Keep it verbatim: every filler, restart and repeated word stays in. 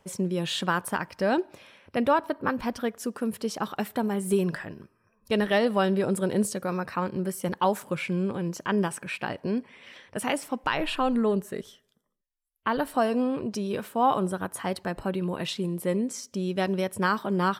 heißen wir Schwarze Akte, denn dort wird man Patrick zukünftig auch öfter mal sehen können. Generell wollen wir unseren Instagram-Account ein bisschen auffrischen und anders gestalten. Das heißt, vorbeischauen lohnt sich. Alle Folgen, die vor unserer Zeit bei Podimo erschienen sind, die werden wir jetzt nach und nach